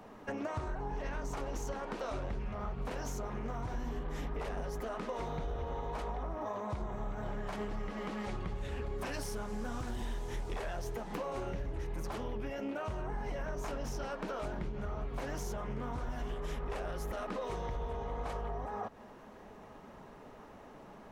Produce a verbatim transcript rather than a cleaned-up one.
Я слышу той, но ты со мной, я с тобой. Ты со мной, я с тобой. Ты с глубиной, я с высотой, но ты со мной, я с тобой.